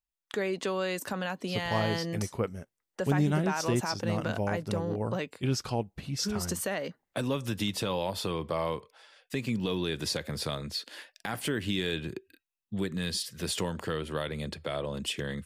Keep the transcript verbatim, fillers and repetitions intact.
Greyjoys coming at the supplies end. And equipment. The when fact the United that the battle's States happening, but I don't war, like. It is called peacetime. Who's to say? I love the detail also about thinking lowly of the Second Sons. After he had witnessed the Stormcrows riding into battle and cheering